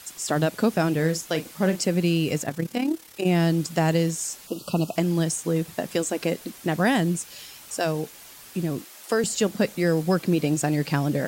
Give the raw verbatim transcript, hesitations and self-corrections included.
startup co-founders, like productivity is everything. And that is kind of endless loop that feels like it never ends. So, you know, first you'll put your work meetings on your calendar.